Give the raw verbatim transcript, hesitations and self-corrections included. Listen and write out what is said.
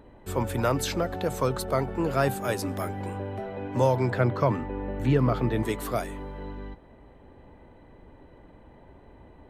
Vom Finanzschnack der Volksbanken Raiffeisenbanken. Morgen kann kommen. Wir machen den Weg frei.